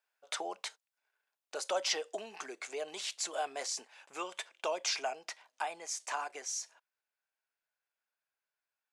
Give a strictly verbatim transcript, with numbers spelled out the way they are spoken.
Tod? Das deutsche Unglück wäre nicht zu ermessen. Wird Deutschland eines Tages